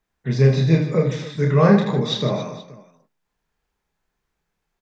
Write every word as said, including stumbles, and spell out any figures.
Representative of the grindcore style.